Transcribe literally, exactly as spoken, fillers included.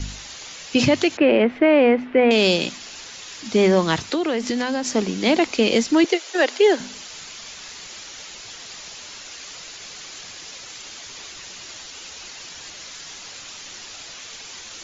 Fíjate que ese es de, de Don Arturo, es de una gasolinera que es muy divertido.